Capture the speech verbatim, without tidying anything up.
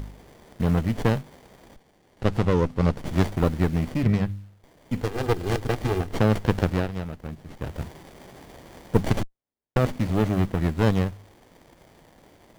Mianowicie pracował od ponad trzydziestu lat w jednej firmie i pewnego dnia trafił na książkę Kawiarnia na końcu świata. Po przeczytaniu książki złożył wypowiedzenie,